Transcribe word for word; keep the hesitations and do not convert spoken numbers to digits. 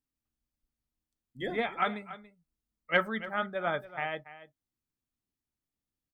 Yeah, yeah. I mean, I mean, every time that I've had